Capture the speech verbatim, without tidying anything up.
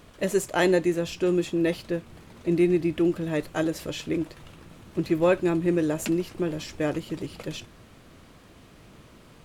Es ist einer dieser stürmischen Nächte, in denen die Dunkelheit alles verschlingt. Und die Wolken am Himmel lassen nicht mal das spärliche Licht der Stadt.